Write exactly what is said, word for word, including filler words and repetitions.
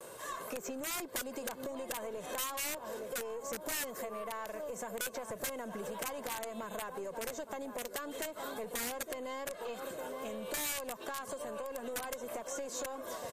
que si no hay políticas públicas del Estado, eh, se pueden generar esas brechas, se pueden amplificar y cada vez más rápido. Por eso es tan importante el poder tener en todos los casos, en todos los lugares, este acceso